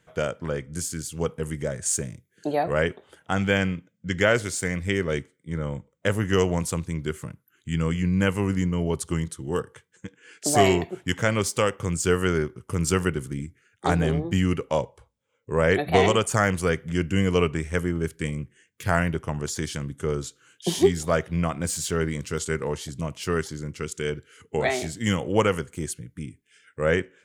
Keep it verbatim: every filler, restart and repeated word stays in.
that like this is what every guy is saying. Yeah. Right. And then the guys were saying, hey, like, you know, every girl wants something different. You know, you never really know what's going to work. So right. you kind of start conservative, conservatively and mm-hmm. then build up. Right. Okay. But a lot of times, like, you're doing a lot of the heavy lifting, carrying the conversation because she's like not necessarily interested, or she's not sure she's interested, or right. she's, you know, whatever the case may be. Right.